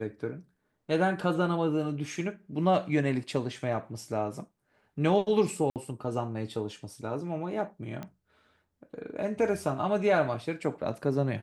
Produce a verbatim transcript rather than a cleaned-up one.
vektörün. Neden kazanamadığını düşünüp buna yönelik çalışma yapması lazım. Ne olursa olsun kazanmaya çalışması lazım ama yapmıyor. Ee, enteresan ama diğer maçları çok rahat kazanıyor.